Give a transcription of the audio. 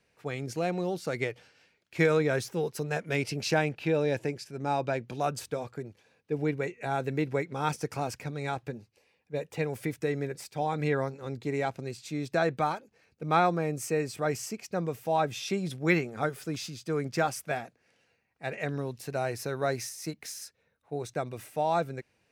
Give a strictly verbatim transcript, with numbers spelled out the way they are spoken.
Queensland. We also get Curlio's thoughts on that meeting. Shane Curlio, thanks to the Mailbag Bloodstock and the midweek, uh, the midweek masterclass coming up in about ten or fifteen minutes time here on, on Giddy Up on this Tuesday. But the mailman says race six, number five, She's Winning. Hopefully she's doing just that at Emerald today. So race six, horse number five. And the